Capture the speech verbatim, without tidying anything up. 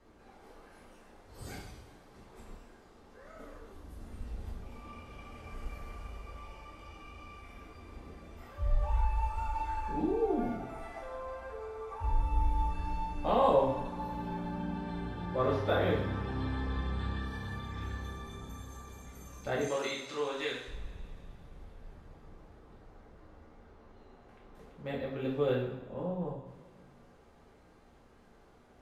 Oh, baru start ya. Tadi baru intro aja. Map available. Oh,